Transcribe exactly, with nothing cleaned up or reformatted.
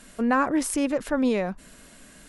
will not receive it from you.